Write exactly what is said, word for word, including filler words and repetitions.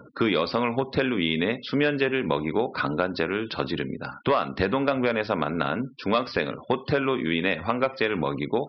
그 여성을 호텔로 위인해 수면제를 먹이고 강간죄를 저지릅니다. 또한 대동강변에서 만난 중학생을 호텔로 유인해 환각죄를 먹이고